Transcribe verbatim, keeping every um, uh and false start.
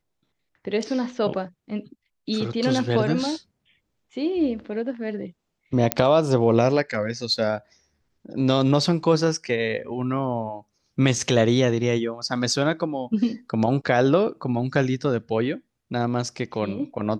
pero es una Oh, sopa en- y tiene frutos una forma, verdes. sí, porotos verdes. Me acabas de volar la cabeza, o sea, no, no son cosas que uno mezclaría, diría yo. O sea, me suena como, como a un caldo, como a un caldito de pollo, nada más que con, Sí, con